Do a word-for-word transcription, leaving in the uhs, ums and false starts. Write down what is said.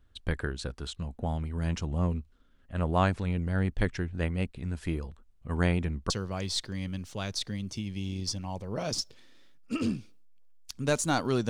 Pickers at the Snoqualmie Ranch alone, and a lively and merry picture they make in the field, arrayed in serve ice cream and flat screen T Vs and all the rest. That's not really the